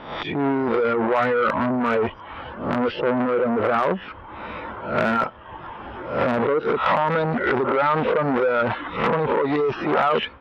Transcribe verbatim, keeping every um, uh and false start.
to the wire on my on the solenoid on the valve. Uh, uh, both are common, the ground from the twenty-four U A C out